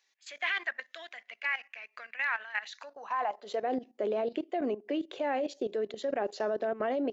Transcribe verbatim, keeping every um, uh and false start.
See tähendab, et toodete käekäik on reaalajas kogu hääletuse vältel jälgitav ning kõik hea Eesti toidu sõbrad saavad oma lemmik